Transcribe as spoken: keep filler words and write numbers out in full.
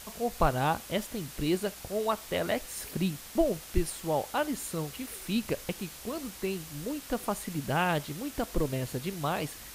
comparar esta empresa com a Telex Free. Bom pessoal, a lição que fica é que quando tem muita facilidade, muita promessa demais,